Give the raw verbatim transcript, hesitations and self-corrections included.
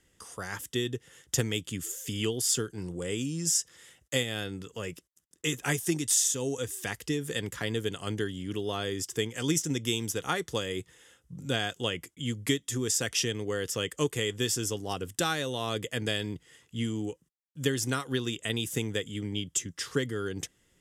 crafted to make you feel certain ways. And like, it, I think it's so effective and kind of an underutilized thing, at least in the games that I play, that like you get to a section where it's like, okay, this is a lot of dialogue. And then you, there's not really anything that you need to trigger in